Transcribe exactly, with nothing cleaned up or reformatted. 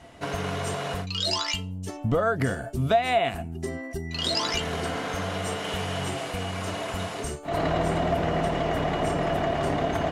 Burger, van.